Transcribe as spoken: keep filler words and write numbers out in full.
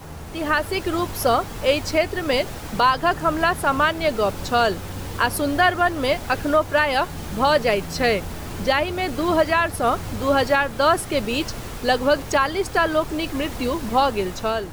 ऐतिहासिक रूपसँ एहि क्षेत्रमे बाघक हमला सामान्य गप छल आ सुन्दरबनमे अखनो प्रायः भऽ जाइत छै, जाहिमे दू हजार सँ दू हजार दस के बीच लगभग चालीसटा लोकनिक मृत्यु भऽ गेल छल।